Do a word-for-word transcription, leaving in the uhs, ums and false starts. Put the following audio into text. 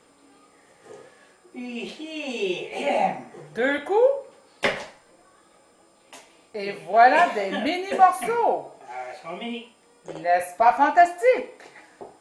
Deux coups. Et voilà des mini-morceaux. N'est-ce pas fantastique?